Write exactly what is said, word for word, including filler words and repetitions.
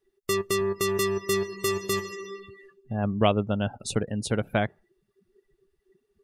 um, rather than a, a sort of insert effect.